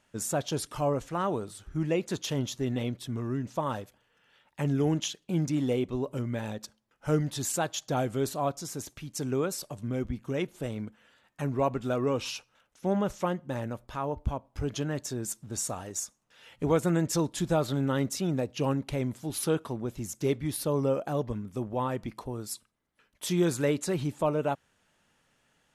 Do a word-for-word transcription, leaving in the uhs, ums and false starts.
such as Cara Flowers, who later changed their name to Maroon five and launched indie label Omad, home to such diverse artists as Peter Lewis of Moby Grape fame and Robert LaRoche, former frontman of power pop progenitors The Size. It wasn't until two thousand nineteen that John came full circle with his debut solo album, The Why Because. Two years later, he followed up